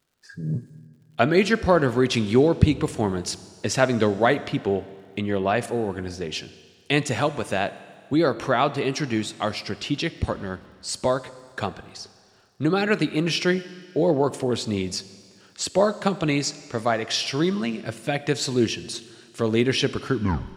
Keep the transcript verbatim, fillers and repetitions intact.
A major part of reaching your peak performance is having the right people in your life or organization. And to help with that, we are proud to introduce our strategic partner, Spark Companies. No matter the industry or workforce needs, Spark Companies provide extremely effective solutions for leadership recruitment,